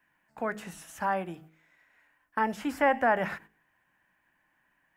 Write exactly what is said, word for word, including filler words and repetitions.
Courtier Society. And she said that